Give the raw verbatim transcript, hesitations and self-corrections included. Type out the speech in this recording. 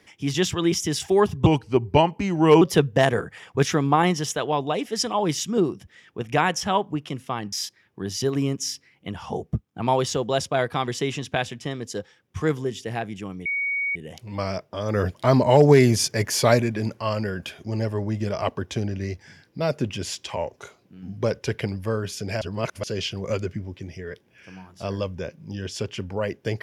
He's just released his fourth book, The Bumpy Road to Better, which reminds us that while life isn't always smooth, with God's help, we can find resilience and hope. I'm always so blessed by our conversations, Pastor Tim. It's a privilege to have you join me today. My honor. I'm always excited and honored whenever we get an opportunity, not to just talk, mm. but to converse and have a conversation where other people can hear it. Come on, sir. I love that. You're such a bright thinker